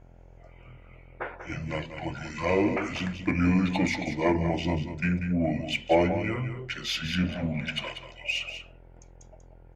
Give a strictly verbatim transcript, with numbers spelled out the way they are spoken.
En la actualidad es el periódico escolar más antiguo de España que sigue publicándose.